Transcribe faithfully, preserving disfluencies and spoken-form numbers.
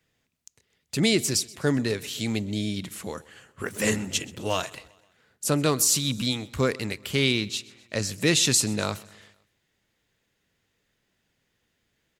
To me, it's this primitive human need for revenge and blood. Some don't see being put in a cage as vicious enough